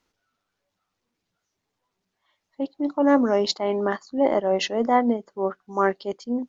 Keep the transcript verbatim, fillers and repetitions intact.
فکر می کنم رایج‌ترین محصول ارائه شده در نتورک مارکتینگ